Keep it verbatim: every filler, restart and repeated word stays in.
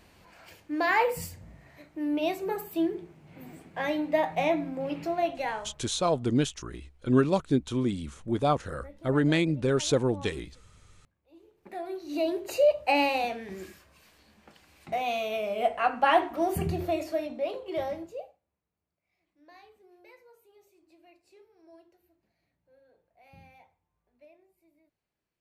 Mas, mesmo assim, ainda é muito legal. To solve the mystery and reluctant to leave without her, I remained there several days. Então, gente, é, é, a bagunça que fez foi bem grande, mas mesmo assim eu se diverti muito é, vendo esses